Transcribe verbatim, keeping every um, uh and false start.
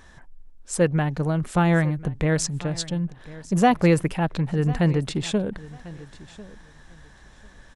said Magdalen, firing at the bare suggestion, exactly as the captain had intended she should.